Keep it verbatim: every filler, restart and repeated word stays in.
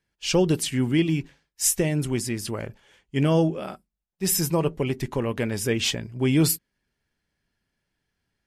show that you really stand with Israel. You know, uh, this is not a political organization. We use